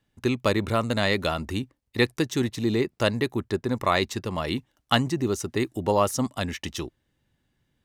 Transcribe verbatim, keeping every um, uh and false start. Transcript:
ത്തിൽ പരിഭ്രാന്തനായ ഗാന്ധി, രക്തച്ചൊരിച്ചിലിലെ തന്റെ കുറ്റത്തിന് പ്രായശ്ചിത്തമായി അഞ്ച് ദിവസത്തെ ഉപവാസം അനുഷ്ഠിച്ചു.